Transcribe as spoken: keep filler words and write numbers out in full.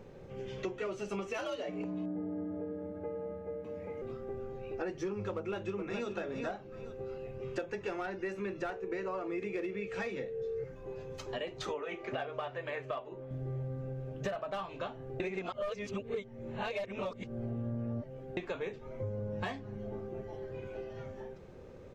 तो क्या उससे समस्या हल हो जाएगी? अरे जुर्म का बदला जुर्म नहीं होता है विंदा, जब तक कि हमारे देश में जाति भेद और अमीरी गरीबी खाई है। अरे छोड़ो एक किताबें बातें महेश बाबू, जरा बताओ हमका का भेद है?